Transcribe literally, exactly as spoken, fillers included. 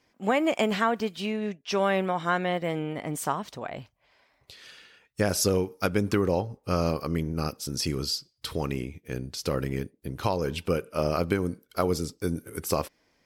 When and how did you join Mohammed and, and Softway? Yeah, so I've been through it all. Uh, I mean, not since he was twenty and starting it in college, but uh, I've been with, I was in, with Softway